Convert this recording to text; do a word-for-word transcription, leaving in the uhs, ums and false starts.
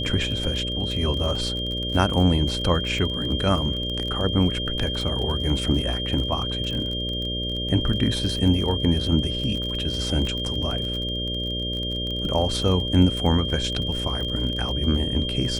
nutritious vegetables yield us, not only in starch, sugar, and gum, the carbon which protects our organs from the action of oxygen, and produces in the organism the heat which is essential to life, but also in the form of vegetable fiber and albumin and casein.